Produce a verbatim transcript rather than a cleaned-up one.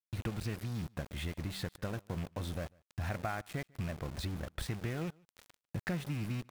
dobře ví, takže když se v telefonu ozve Hrbáček nebo dříve Přibyl, každý ví,